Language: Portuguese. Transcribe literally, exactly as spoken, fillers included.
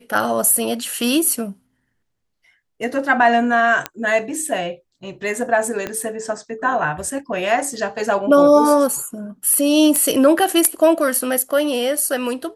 tal, assim, é difícil. Eu estou trabalhando na, na EBSER, Empresa Brasileira de Serviço Hospitalar. Você conhece? Já fez algum concurso? Nossa, sim, sim, nunca fiz concurso, mas conheço, é muito